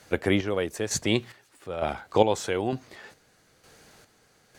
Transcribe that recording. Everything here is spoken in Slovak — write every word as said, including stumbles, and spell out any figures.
krížovej cesty v Koloseu.